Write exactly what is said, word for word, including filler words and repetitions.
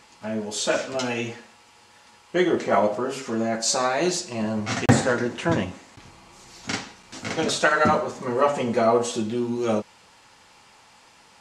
I will set my bigger calipers for that size and get started turning. I'm going to start out with my roughing gouge to do uh,